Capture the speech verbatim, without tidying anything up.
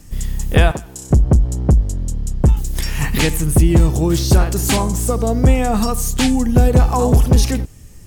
Ja. Rezensiere ruhig alte Songs, aber mehr hast du leider auch nicht ge